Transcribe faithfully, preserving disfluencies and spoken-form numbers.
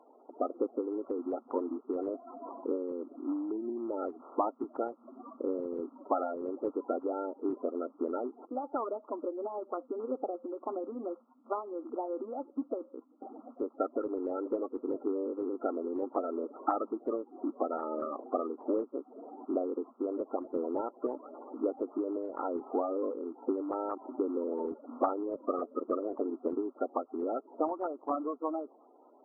aparte de las condiciones eh, mínimas básicas eh, para eventos de talla internacional. Las obras comprenden la adecuación y reparación de camerinos, baños, graderías y techos. Se está terminando lo que tiene que ver el camerino para los árbitros y para, para los jueces. La dirección de campeonato ya se tiene adecuado el tema de los baños para las personas en condición de discapacidad. Estamos adecuando zonas